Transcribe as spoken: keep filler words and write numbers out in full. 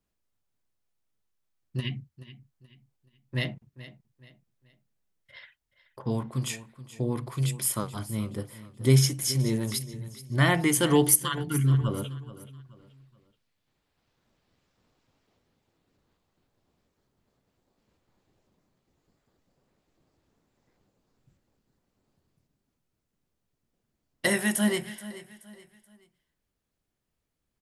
Ne? Ne? Korkunç. Korkunç bir sahneydi. Dehşet içinde izlemiştim. Neredeyse Rob Stark'ın ölümü kadar. Evet, hani